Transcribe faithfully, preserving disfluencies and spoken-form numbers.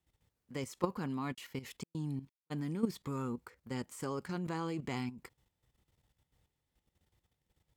They spoke on March fifteenth when the news broke that Silicon Valley Bank